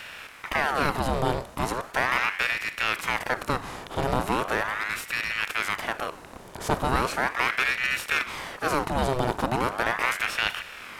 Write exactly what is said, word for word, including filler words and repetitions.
Ezek azonban azóta nem egyik hanem a Védelminisztériumot vezethet. Szakmai és Védelminisztérium, ezúttal azonban a kabinetben kezdesek.